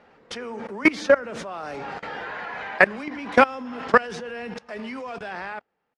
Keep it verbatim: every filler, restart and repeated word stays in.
to recertify, and we become president, and you are the happy